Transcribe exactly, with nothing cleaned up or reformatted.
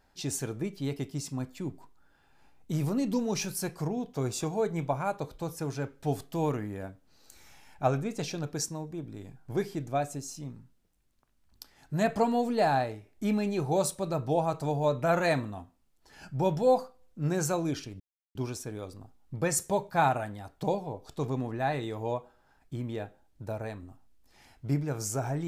чи сердиті, як якийсь матюк. І вони думають, що це круто, і сьогодні багато хто це вже повторює. Але дивіться, що написано у Біблії. Вихід двадцять сім. «Не промовляй імені Господа Бога твого даремно, бо Бог не залишить, дуже серйозно, без покарання того, хто вимовляє його ім'я даремно». Біблія взагалі